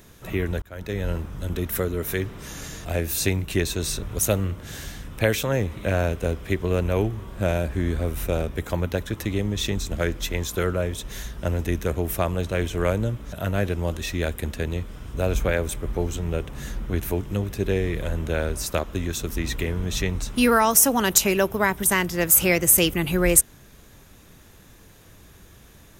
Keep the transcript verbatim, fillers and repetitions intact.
here in the county and indeed further afield. I've seen cases within, personally, uh, that people I know uh, who have uh, become addicted to game machines and how it changed their lives and indeed their whole family's lives around them. And I didn't want to see that continue. That is why I was proposing that we'd vote no today and uh, stop the use of these gaming machines. You were also one of two local representatives here this evening who raised